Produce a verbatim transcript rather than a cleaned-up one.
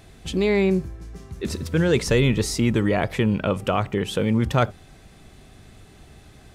engineering. It's, it's been really exciting to just see the reaction of doctors. So, I mean, we've talked